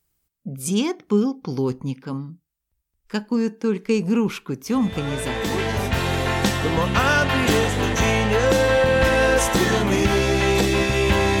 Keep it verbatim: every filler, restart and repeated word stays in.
Дед был плотником. Какую только игрушку Тёмка не захочет.